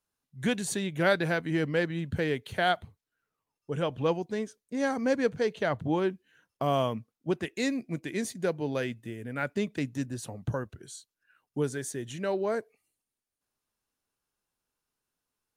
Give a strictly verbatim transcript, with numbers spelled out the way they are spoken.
good to see you. Glad to have you here. Maybe you pay a cap would help level things. Yeah, maybe a pay cap would. Um, what the N what the N C double A did, and I think they did this on purpose, was they said, you know what?